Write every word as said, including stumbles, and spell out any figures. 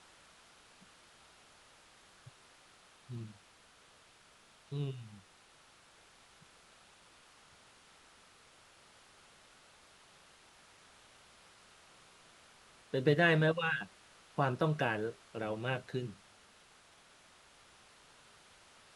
อืมอืมเป็นไปได้ไหมว่าความต้องการเรามากขึ้น